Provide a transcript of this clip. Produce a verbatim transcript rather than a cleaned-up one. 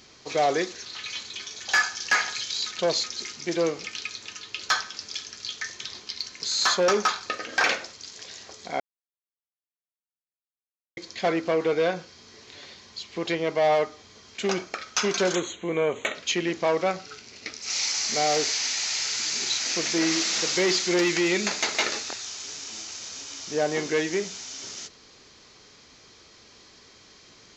garlic, toast a bit of salt, uh, curry powder there, it's putting about two two tablespoons of chili powder. Now let's put the, the base gravy in, the onion gravy.